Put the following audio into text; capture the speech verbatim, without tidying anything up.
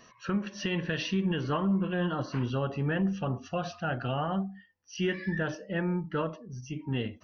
Fünfzehn verschiedene Sonnenbrillen aus dem Sortiment von Foster Grant zierten das M. Signet.